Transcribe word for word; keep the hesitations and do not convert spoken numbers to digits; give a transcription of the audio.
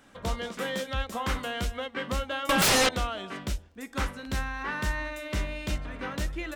Come and say and come make the people them nice. Because tonight we're gonna kill